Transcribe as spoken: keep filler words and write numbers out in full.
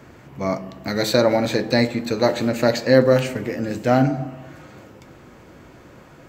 But like I said, I want to say thank you to Lux and Effects Airbrush for getting this done.